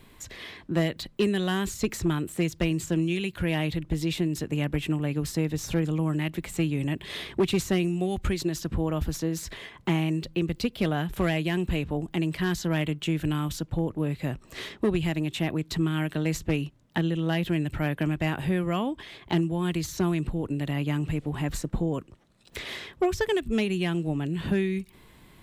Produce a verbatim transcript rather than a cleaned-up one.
that in the last six months there's been some newly created positions at the Aboriginal Legal Service through the Law and Advocacy Unit, which is seeing more prisoner support officers and, in particular, for our young people, an incarcerated juvenile support worker. We'll be having a chat with Tamara Gillespie a little later in the program about her role and why it is so important that our young people have support. We're also going to meet a young woman who